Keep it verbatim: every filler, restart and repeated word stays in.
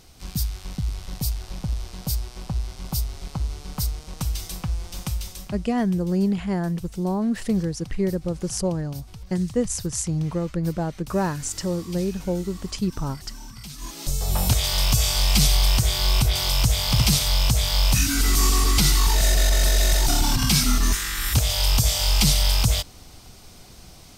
Again the lean hand with long fingers appeared above the soil, and this was seen groping about the grass till it laid hold of the teapot.